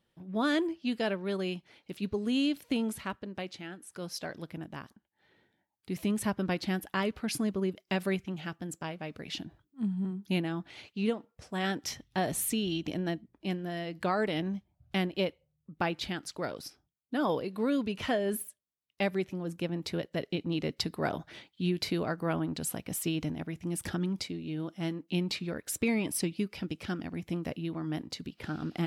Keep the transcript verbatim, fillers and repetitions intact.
One, you got to really, if you believe things happen by chance, go start looking at that. Do things happen by chance? I personally believe everything happens by vibration. Mm-hmm. You know, you don't plant a seed in the, in the garden and it by chance grows. No, it grew because everything was given to it that it needed to grow. You too are growing just like a seed, and everything is coming to you and into your experience so you can become everything that you were meant to become and